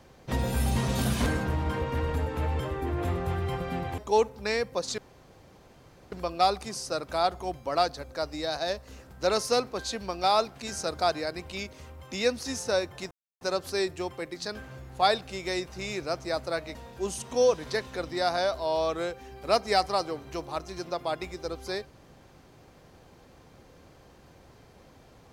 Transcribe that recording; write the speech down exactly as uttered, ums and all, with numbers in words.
Court ने पश्चिम बंगाल की सरकार को बड़ा झटका दिया है। दरअसल पश्चिम बंगाल की सरकार यानी कि टीएमसी की तरफ से जो पिटीशन फाइल की गई थी रथ यात्रा की, उसको रिजेक्ट कर दिया है और रथ यात्रा जो जो भारतीय जनता पार्टी की तरफ से